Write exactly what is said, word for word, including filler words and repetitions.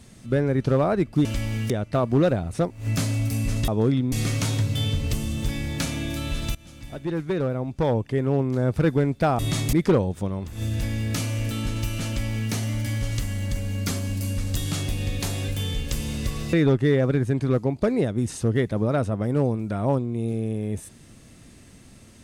Ben ritrovati qui a Tabula Rasa. Il... A dire il vero era un po' che non frequentavo il microfono. Credo che avrete sentito la compagnia, visto che Tabula Rasa va in onda ogni